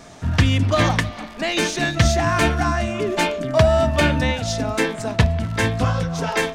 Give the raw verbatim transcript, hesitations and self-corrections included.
People, nation shall rise over nations. Culture.